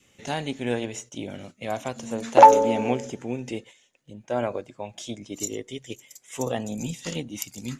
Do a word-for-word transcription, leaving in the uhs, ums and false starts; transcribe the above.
I tagli che lo rivestivano e aveva fatto saltare via in molti punti l'intonaco di conchiglie di detriti foraminiferi e di sedimenti